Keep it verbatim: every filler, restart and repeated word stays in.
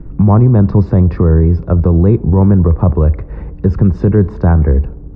Monumental sanctuaries of the late Roman Republic is considered standard.